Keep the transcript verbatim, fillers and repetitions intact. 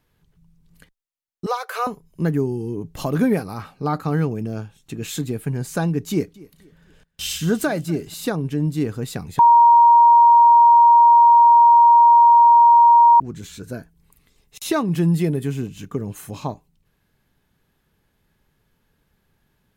拉康那就跑得更远了，拉康认为呢，这个世界分成三个界，实在界、象征界和想象。物质实在，象征界呢就是指各种符号。